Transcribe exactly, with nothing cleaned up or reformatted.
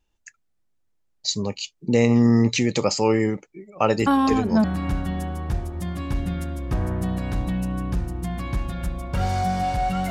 そのき、連休とかそういう、あれで言ってああ、るの。な